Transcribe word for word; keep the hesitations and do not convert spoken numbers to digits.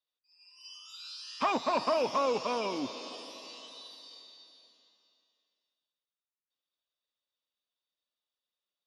Ho, ho, ho, ho, ho!